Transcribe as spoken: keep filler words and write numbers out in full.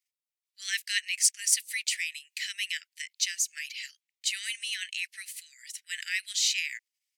Well, I've got an exclusive free training coming up that just might help. Join me on April fourth when I will share